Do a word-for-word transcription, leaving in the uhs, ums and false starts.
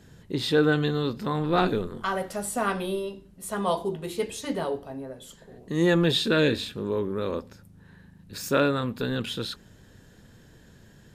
I siedem minut tramwaju. No. Ale czasami samochód by się przydał, panie Leszku. Nie myśleliśmy w ogóle o tym. Wcale nam to nie przeszkadzało.